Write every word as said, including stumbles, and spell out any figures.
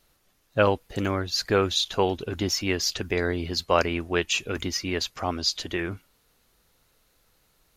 Elpenor's ghost told Odysseus to bury his body, which Odysseus promised to do.